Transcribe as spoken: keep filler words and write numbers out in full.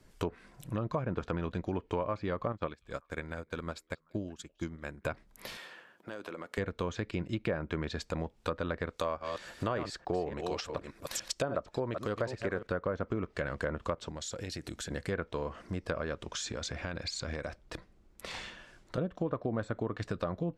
Noin kahdentoista minuutin kuluttua asiaa Kansallisteatterin näytelmästä kuusikymmentä. Näytelmä kertoo sekin ikääntymisestä, mutta tällä kertaa naiskoomikosta. Stand-up-koomikko ja käsikirjoittaja Kaisa Pylkkänen on käynyt katsomassa esityksen ja kertoo, mitä ajatuksia se hänessä herätti. Mutta nyt Kultakuumeessa kurkistetaan kulttuuri-